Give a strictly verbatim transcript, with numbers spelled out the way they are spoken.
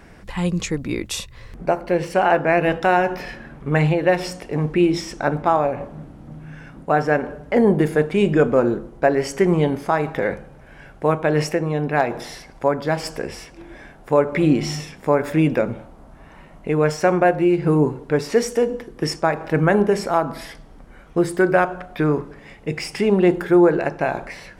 paying tribute. Doctor Saeb Erekat, may he rest in peace and power, was an indefatigable Palestinian fighter for Palestinian rights, for justice, for peace, for freedom. He was somebody who persisted despite tremendous odds, who stood up to extremely cruel attacks.